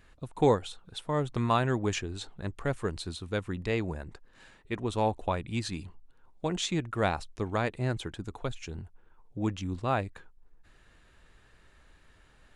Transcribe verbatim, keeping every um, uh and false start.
Of course, as far as the minor wishes and preferences of every day went, it was all quite easy. Once she had grasped the right answer to the question, "Would you like?"